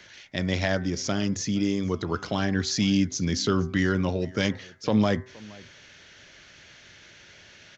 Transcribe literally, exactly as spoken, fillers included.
and they have the assigned seating with the recliner seats, and they serve beer and the whole thing. So I'm like,